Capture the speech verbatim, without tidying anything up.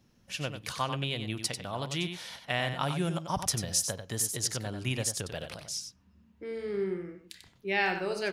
of economy and new technology? And are you an optimist that this is going to lead us to a better place? Mm, yeah, those are